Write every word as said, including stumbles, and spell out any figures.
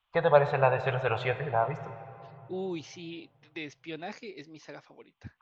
¿Qué te parece la de cero cero siete? ¿La has visto? Uy, sí, de espionaje es mi saga favorita.